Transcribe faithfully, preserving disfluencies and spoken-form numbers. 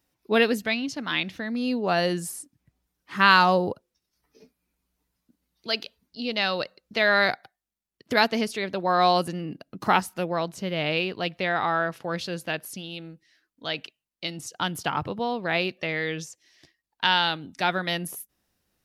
what it was bringing to mind for me was how, like, you know, there are throughout the history of the world and across the world today, like there are forces that seem like in, unstoppable, right? There's um, governments